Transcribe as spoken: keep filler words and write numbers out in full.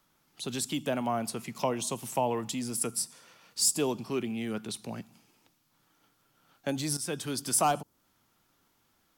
So just keep that in mind. So if you call yourself a follower of Jesus, that's still including you at this point. And Jesus said to his disciples,